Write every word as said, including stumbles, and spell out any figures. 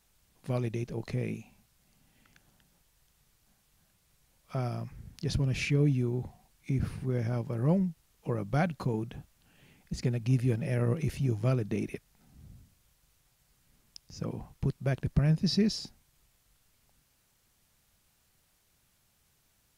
validate OK. Uh, just want to show you if we have a wrong or a bad code, it's going to give you an error if you validate it. So put back the parentheses.